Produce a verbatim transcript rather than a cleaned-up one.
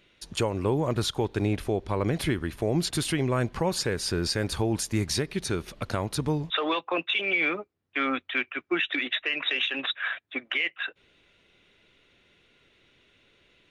John Lowe underscored the need for parliamentary reforms to streamline processes and holds the executive accountable. So we'll continue to, to, to push to extend sessions to get